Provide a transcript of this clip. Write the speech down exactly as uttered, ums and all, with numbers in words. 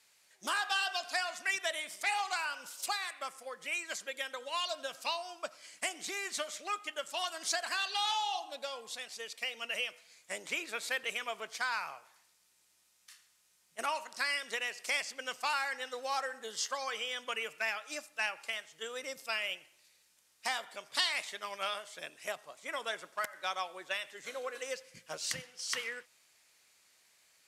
My Bible tells me that he fell down flat before Jesus, began to wallow in the foam, and Jesus looked at the Father and said, how long ago since this came unto him? And Jesus said to him, of a child. And oftentimes it has cast him in the fire and in the water and to destroy him, but if thou, if thou canst do anything, have compassion on us and help us. You know, there's a prayer God always answers. You know what it is? A sincere